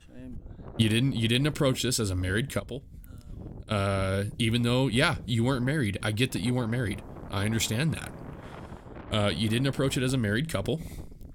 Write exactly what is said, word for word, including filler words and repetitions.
Shame. You didn't you didn't approach this as a married couple. Uh, even though, yeah, you weren't married. I get that you weren't married. I understand that. Uh, you didn't approach it as a married couple.